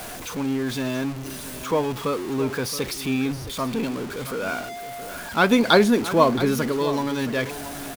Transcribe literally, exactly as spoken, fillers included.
twenty years in. twelve will put Luca sixteen, so I'm taking Luca for that. I think I just think twelve because it's like a little longer than a decade.